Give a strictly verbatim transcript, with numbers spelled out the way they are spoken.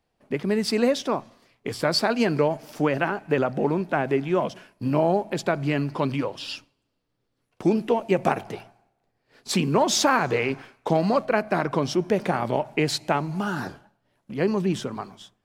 Déjeme decirle esto. Está saliendo fuera de la voluntad de Dios. No está bien con Dios. Punto y aparte. Si no sabe cómo tratar con su pecado, está mal. Ya hemos visto, hermanos.